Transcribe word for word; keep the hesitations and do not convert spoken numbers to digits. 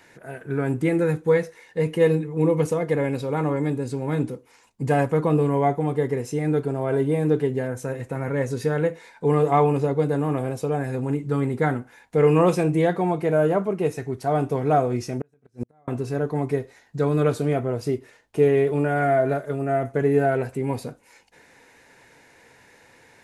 eh, lo entiende después, es que él- uno pensaba que era venezolano, obviamente, en su momento. Ya después cuando uno va como que creciendo, que uno va leyendo, que ya sa- están las redes sociales, uno, ah, uno se da cuenta, no, no es venezolano, es domini- dominicano. Pero uno lo sentía como que era de allá porque se escuchaba en todos lados y siempre se presentaba. Entonces era como que ya uno lo asumía, pero sí, que una, la- una pérdida lastimosa.